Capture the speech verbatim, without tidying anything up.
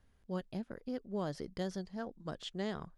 Whatever it was, it doesn't help much now.